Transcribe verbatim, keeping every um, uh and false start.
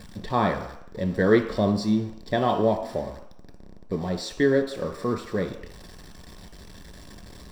tired, am very clumsy, cannot walk far, but my spirits are first-rate.